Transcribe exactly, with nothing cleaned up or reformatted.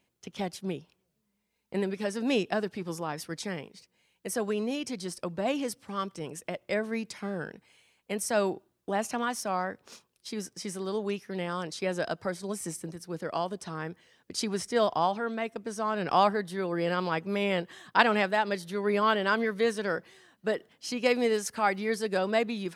to catch me. And then because of me, other people's lives were changed. And so we need to just obey his promptings at every turn. And so last time I saw her, she was, she's a little weaker now, and she has a, a personal assistant that's with her all the time. But she was still, all her makeup is on and all her jewelry. And I'm like, man, I don't have that much jewelry on, and I'm your visitor. But she gave me this card years ago. Maybe you've